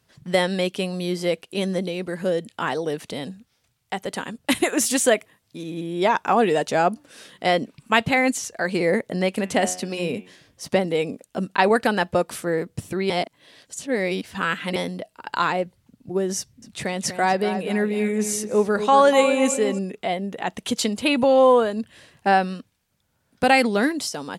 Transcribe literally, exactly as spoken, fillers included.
them making music in the neighborhood I lived in at the time. And it was just like, yeah, I want to do that job. And my parents are here and they can attest to me spending, um, I worked on that book for three, three and I was transcribing, transcribing interviews, interviews over, over holidays, holidays and, and at the kitchen table. And, um, but I learned so much.